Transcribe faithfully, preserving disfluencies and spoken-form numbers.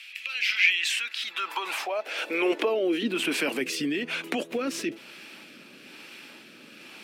Pas juger ceux qui, de bonne foi, n'ont pas envie de se faire vacciner. Pourquoi c'est